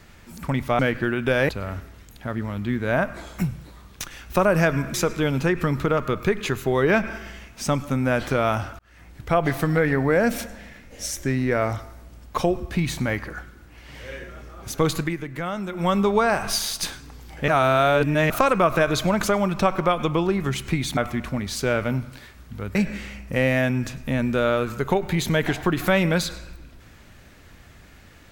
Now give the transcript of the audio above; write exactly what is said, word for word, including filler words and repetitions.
twenty-five maker today, uh, however you want to do that. Thought I'd have us up there in the tape room put up a picture for you, something that uh, you're probably familiar with. It's the uh, Colt Peacemaker. It's supposed to be the gun that won the West. Uh, and I thought about that this morning because I wanted to talk about the believer's peacemaker through twenty-seven. But and and uh, the Colt Peacemaker is pretty famous.